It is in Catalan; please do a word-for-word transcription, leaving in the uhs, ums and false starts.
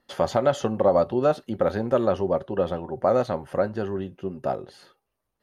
Les façanes són rebatudes i presenten les obertures agrupades en franges horitzontals.